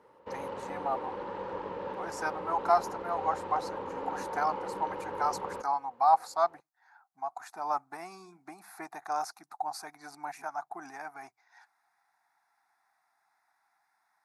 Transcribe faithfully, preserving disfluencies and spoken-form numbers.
Entendi, mano. Pois é, no meu caso também eu gosto bastante de costela, principalmente aquelas costelas no bafo, sabe? Uma costela bem, bem feita, aquelas que tu consegue desmanchar na colher, velho.